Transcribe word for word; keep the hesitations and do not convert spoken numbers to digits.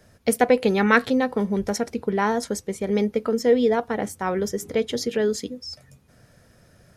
Esta pequeña máquina con juntas articuladas fue especialmente concebida para establos estrechos y reducidos.